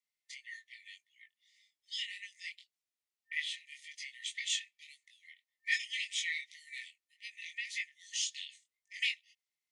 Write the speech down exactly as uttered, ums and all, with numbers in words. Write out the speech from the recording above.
fifteen year been on board. One, I don't think it should be fifteen years they shouldn't have been on board. The other one, I'm sure you burn out. And I'm not saying worse stuff. I mean,